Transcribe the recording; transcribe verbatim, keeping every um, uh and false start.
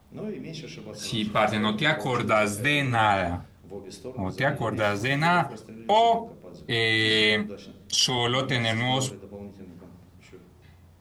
și partenotía coordenada o te coordenada o eh, solo tener nuevos